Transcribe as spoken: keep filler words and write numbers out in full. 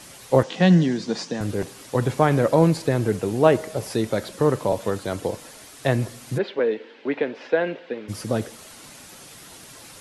or can use the standard, or define their own standard like a SafeX protocol, for example. And this way, we can send things like